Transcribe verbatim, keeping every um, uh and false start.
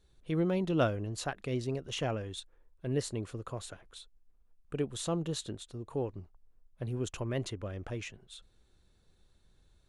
He remained alone and sat gazing at the shallows and listening for the Cossacks. But it was some distance to the cordon, and he was tormented by impatience.